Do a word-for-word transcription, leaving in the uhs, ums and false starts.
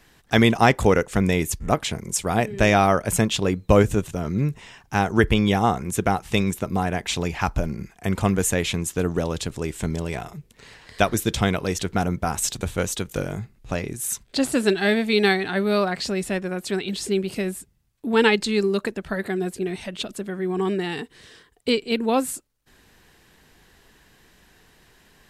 I mean, I caught it from these productions, right? Mm. They are essentially both of them uh, ripping yarns about things that might actually happen and conversations that are relatively familiar. That was the tone, at least, of Madame Bast, the first of the plays. Just as an overview note, I will actually say that that's really interesting because when I do look at the program, there's, you know, headshots of everyone on there. It, it was...